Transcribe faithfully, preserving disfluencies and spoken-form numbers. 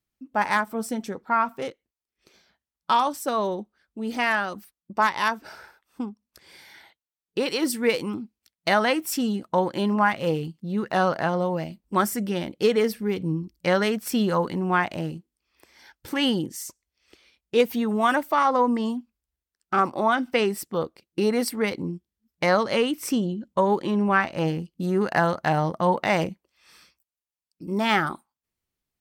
by Afrocentric Prophet. Also, we have by Af- It Is Written, L A T O N Y A U L L O A. Once again, It Is Written, L A T O N Y A. Please, if you want to follow me, I'm on Facebook. It Is Written, L A T O N Y A U L L O A. Now,